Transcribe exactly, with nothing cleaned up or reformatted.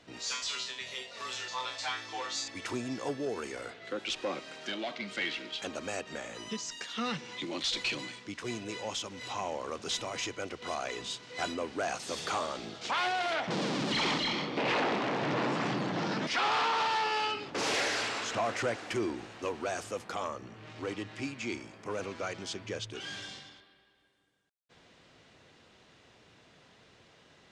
Sensors indicate cruisers on attack course. Between a warrior. Tractor Spock. They're locking phasers. And a madman. It's Khan. He wants to kill me. Between the awesome power of the Starship Enterprise and the wrath of Khan. Fire! Khan! Star Trek two, The Wrath of Khan. Rated P G. Parental guidance suggested.